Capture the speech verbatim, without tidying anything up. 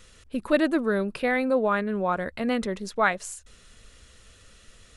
He quitted the room carrying the wine and water and entered his wife's.